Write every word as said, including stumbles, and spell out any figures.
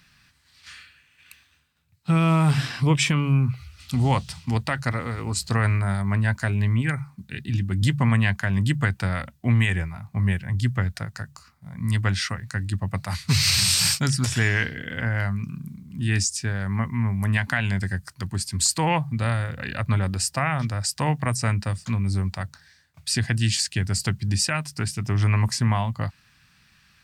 В общем, вот. Вот так устроен маниакальный мир, либо гипоманиакальный. Гипо — это умеренно. умеренно. Гипо — это как небольшой, как гипопотам. В смысле, есть маниакальный, это как, допустим, сто, да, от нуля до ста, да, сто процентов, ну, назовем так. Психодический — это сто пятьдесят, то есть это уже на максималках.